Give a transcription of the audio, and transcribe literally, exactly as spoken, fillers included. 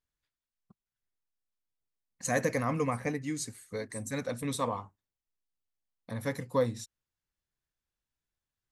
ساعتها كان عامله مع خالد يوسف، كان سنة ألفين وسبعة. انا فاكر كويس.